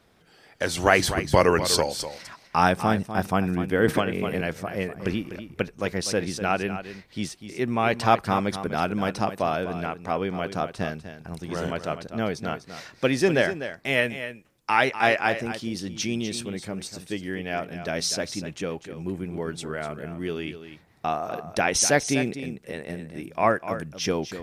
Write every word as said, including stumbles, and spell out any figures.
as rice with butter and salt. I find I find him to be very funny, and I find, but he, but like I said, he's not in. He's in my top comics, but not in my top five, and not probably in my top ten. I don't think he's in my top ten. No, he's not. But he's in there, and I, I, I think he's a genius when it comes to figuring out and dissecting a joke and moving words around and really uh, dissecting and, and, and the art of a joke